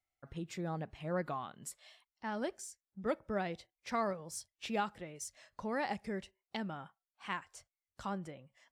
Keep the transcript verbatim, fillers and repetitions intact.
our Patreon Paragons: Alex, Brooke Bright, Charles, Chiacres, Cora Eckert, Emma, Hat, Conding,